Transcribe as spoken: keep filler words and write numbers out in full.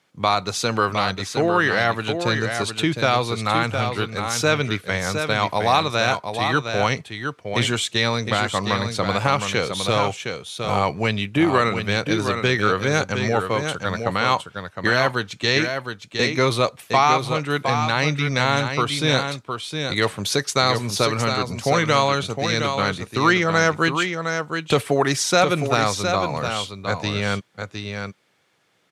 By December of ninety-four, your average attendance is two thousand nine hundred seventy fans. Now, a lot of that, to your point, to your point, is you're scaling back on running some of the house shows. So, so uh, when you do run an event, it is a bigger event, and more folks are going to come out. Your average gate, it goes up five hundred ninety-nine percent. You go from six thousand seven hundred twenty dollars at the end of ninety-three on average to forty-seven thousand dollars at the end. At the end.